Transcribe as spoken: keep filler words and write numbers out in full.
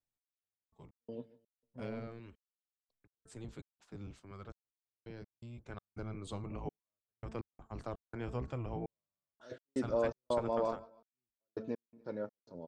كله. مم. آم، سنين في في ال- في المدرسة دي كان عندنا النظام اللي هو تانية وتالتة، هل تعرف تانية وتالتة اللي هو اكيد سنة اه تانية سوا وسنة مع تالتة؟ بعض، اتنين تانية سوا مع بعض.